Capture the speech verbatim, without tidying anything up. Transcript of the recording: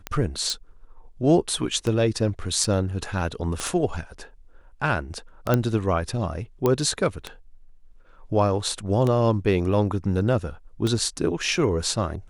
Prince, warts which the late Emperor Sun had had on the forehead and under the right eye were discovered, whilst one arm being longer than another was a still surer sign